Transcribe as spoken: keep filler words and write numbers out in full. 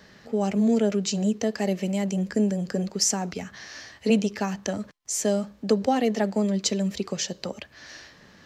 cu o armură ruginită care venea din când în când cu sabia ridicată să doboare dragonul cel înfricoșător.